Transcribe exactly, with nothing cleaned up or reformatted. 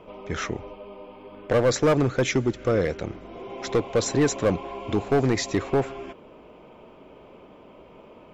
Пишу. Православным хочу быть поэтом, чтоб посредством духовных стихов